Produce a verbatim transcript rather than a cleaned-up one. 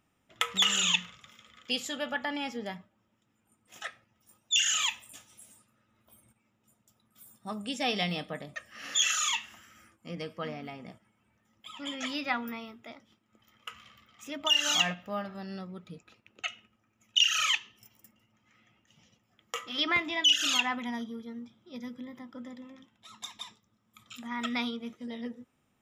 tissue पेपरटा निये आसु जा हगी साइलानी एपटे ए देख पळे आइला ए देख ये जाऊ ना एते से पळे अल्प अल्प बनबू ठीक ए मंदिर में मरा बेटा लगी हो जंदी ए देखले ताको दर भान नहीं देखले